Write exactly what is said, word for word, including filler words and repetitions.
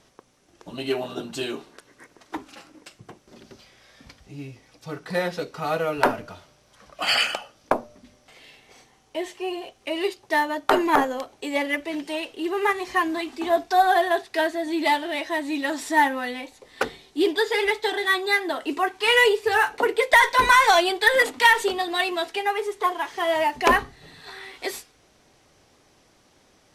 Let me get one of them too. ¿Y por qué esa cara larga? Es que él estaba tomado y de repente iba manejando y tiró todas las casas y las rejas y los árboles. Y entonces lo estoy regañando. ¿Y por qué lo hizo? Porque estaba tomado y entonces casi nos morimos. ¿Qué no ves esta rajada de acá? Es